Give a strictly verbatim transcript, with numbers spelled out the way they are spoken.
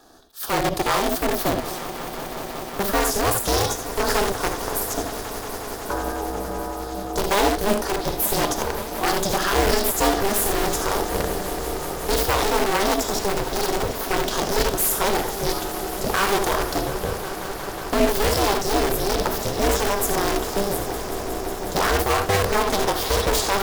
Folge drei von fünf. Bevor es losgeht, noch eine Podcast-Tipp. Die Welt wird komplizierter und die Geheimdienste müssen mithalten. Wie verändern neue Technologien von K I bis Cyberkrieg die Arbeiterabteilung? Und wie reagieren sie auf die internationalen Krisen? Die Antworten hört ihr in der vierten Staffel